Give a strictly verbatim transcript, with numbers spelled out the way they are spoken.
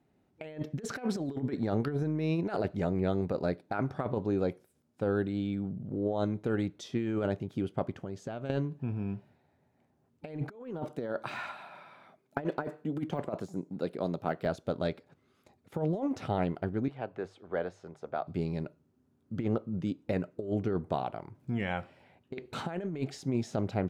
And this guy was a little bit younger than me. Not like young, young, but like I'm probably like thirty-one, thirty-two, and I think he was probably twenty-seven. Mm-hmm. And going up there, I, I we talked about this in, like on the podcast, but like for a long time, I really had this reticence about being an being the an older bottom. Yeah, it kind of makes me sometimes